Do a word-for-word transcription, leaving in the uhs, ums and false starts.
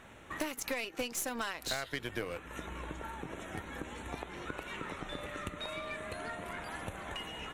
That's great. Thanks so much. Happy to do it.